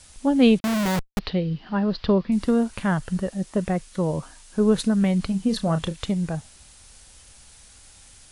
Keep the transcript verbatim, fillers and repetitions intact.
One evening after tea I was talking to a carpenter at the back door, who was lamenting his want of timber.